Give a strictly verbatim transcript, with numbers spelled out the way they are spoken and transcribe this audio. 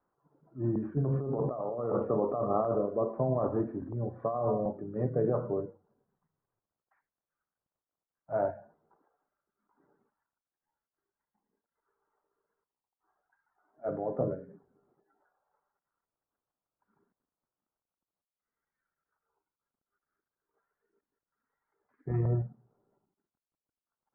E se não precisa botar óleo, não precisa botar nada, bota só um azeitezinho, um sal, uma pimenta e já foi. É. É bom também. Sim.